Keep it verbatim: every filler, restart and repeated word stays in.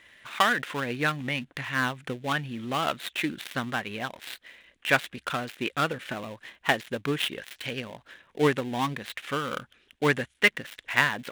hard for a young mink to have the one he loves choose somebody else, just because the other fellow has the bushiest tail, or the longest fur, or the thickest pads